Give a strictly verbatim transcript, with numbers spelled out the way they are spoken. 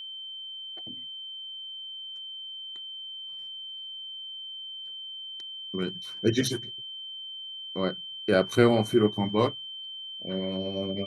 Oui. Et, qu'est-ce que- ouais. Et après, on fait le combat. On,